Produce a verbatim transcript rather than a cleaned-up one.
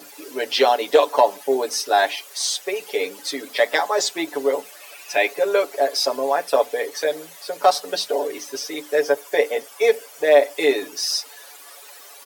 Reggiani.com forward slash speaking to check out my speaker reel, take a look at some of my topics and some customer stories to see if there's a fit. And if there is,